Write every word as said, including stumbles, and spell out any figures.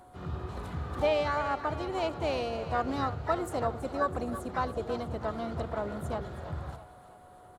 De, a partir de este torneo, ¿cuál es el objetivo principal que tiene este torneo interprovincial?